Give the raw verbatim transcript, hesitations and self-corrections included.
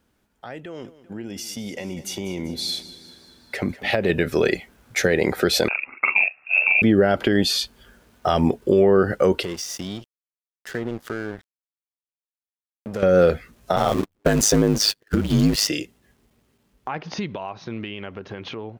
I don't really see any teams competitively trading for Simmons. Maybe Raptors um, or O K C trading for the um, Ben Simmons. Who do you see? I could see Boston being a potential